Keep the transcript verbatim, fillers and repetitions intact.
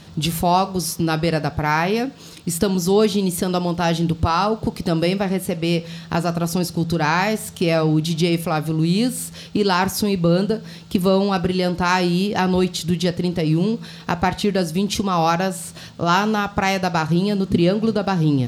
de fogos na beira da praia. Estamos hoje iniciando a montagem do palco, que também vai receber as atrações culturais, que é o D J Flávio Luiz e Larson e Banda, que vão abrilhantar aí a noite do dia trinta e um, a partir das vinte e uma horas, lá na Praia da Barrinha, no Triângulo da Barrinha.